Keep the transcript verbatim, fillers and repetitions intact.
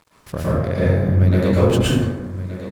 voor uh, ben ik ook op zoek.